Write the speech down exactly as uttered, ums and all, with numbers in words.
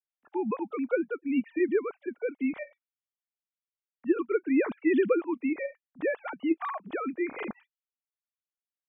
को बहुत सिंपल तकनीक से व्यवस्थित करती है। यह प्रक्रिया स्केलेबल होती है, जैसा कि आप जानते हैं।